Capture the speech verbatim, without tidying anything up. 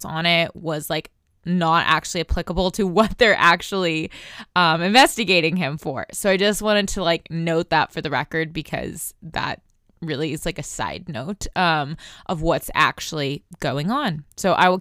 on it was like not actually applicable to what they're actually um, investigating him for. So I just wanted to like note that for the record, because that really is like a side note um, of what's actually going on. So I will